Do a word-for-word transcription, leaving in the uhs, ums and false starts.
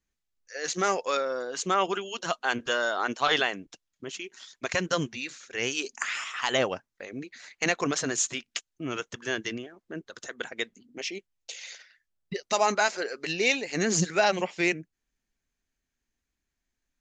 اسمها آه، اسمها هوليوود اند اند هايلاند. ماشي. المكان ده نظيف رايق حلاوه، فاهمني. هنا ناكل مثلا ستيك، نرتب لنا دنيا، انت بتحب الحاجات دي. ماشي. طبعا بقى في بالليل هننزل بقى نروح فين؟